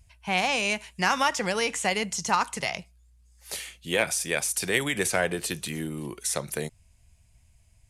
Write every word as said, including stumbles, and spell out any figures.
Hey, not much. I'm really excited to talk today. Yes, yes. Today we decided to do something